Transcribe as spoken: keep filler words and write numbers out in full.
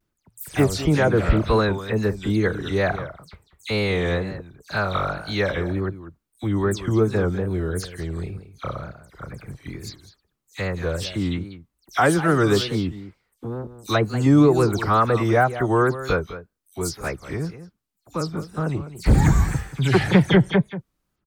fifteen other people in in the theater, yeah. And, uh, yeah, we were we were two of them, and we were extremely, uh, kinda confused. And, uh, she I just remember that she, like, knew it was a comedy afterwards, but was like, "This wasn't funny."